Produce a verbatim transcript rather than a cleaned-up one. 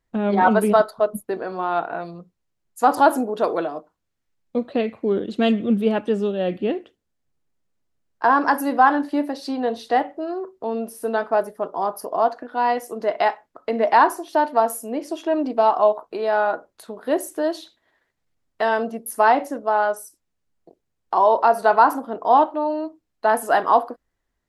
Ähm, Ja, und aber es wie, war trotzdem immer, ähm, es war trotzdem guter Urlaub. okay, cool. Ich meine, und wie habt ihr so reagiert? Ähm, also wir waren in vier verschiedenen Städten und sind dann quasi von Ort zu Ort gereist. Und der, er- in der ersten Stadt war es nicht so schlimm, die war auch eher touristisch. Ähm, die zweite war es auch, also da war es noch in Ordnung. Da ist es einem aufgefallen.